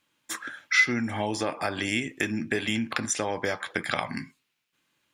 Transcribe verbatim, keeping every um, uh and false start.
Schönhauser Allee in Berlin-Prenzlauer Berg begraben.